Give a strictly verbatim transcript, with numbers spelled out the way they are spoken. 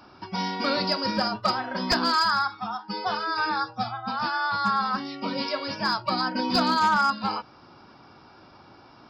Мы идем из зоопарка, мы идем из зоопарка.